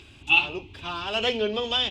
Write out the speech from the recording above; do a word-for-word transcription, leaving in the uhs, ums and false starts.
ลูกค้าแล้วได้เงินบ้างไหม